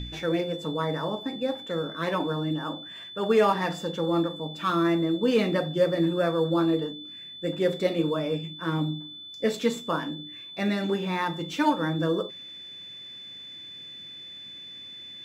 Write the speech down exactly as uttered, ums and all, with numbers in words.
Sure, maybe it's a white elephant gift, or I don't really know. But we all have such a wonderful time, and we end up giving whoever wanted it, the gift anyway. Um, it's just fun. And then we have the children, the